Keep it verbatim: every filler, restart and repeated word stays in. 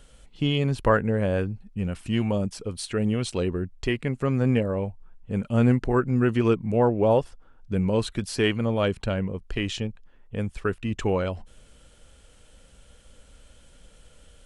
He and his partner had, in a few months of strenuous labor, taken from the narrow and unimportant rivulet more wealth than most could save in a lifetime of patient and thrifty toil.